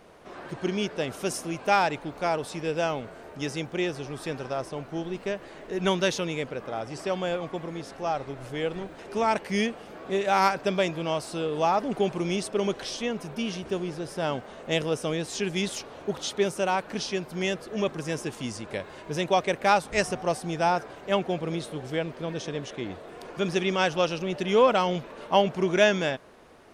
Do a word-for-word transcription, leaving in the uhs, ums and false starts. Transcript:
que permitem facilitar e colocar o cidadão e as empresas no centro da ação pública, não deixam ninguém para trás. Isso é uma, um compromisso claro do Governo. Claro que há também do nosso lado um compromisso para uma crescente digitalização em relação a esses serviços, o que dispensará crescentemente uma presença física. Mas em qualquer caso, essa proximidade é um compromisso do Governo que não deixaremos cair. Vamos abrir mais lojas no interior, há um, há um programa